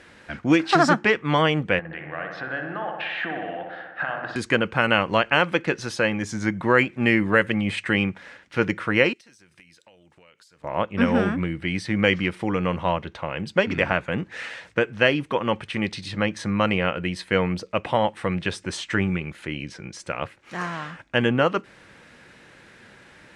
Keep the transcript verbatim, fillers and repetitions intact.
which is a bit mind-bending, right? So they're not sure how this is going to pan out. Like, advocates are saying this is a great new revenue stream for the creators of these old works of art, you know, mm-hmm. old movies, who maybe have fallen on harder times. Maybe mm. they haven't, but they've got an opportunity to make some money out of these films apart from just the streaming fees and stuff. Ah. And another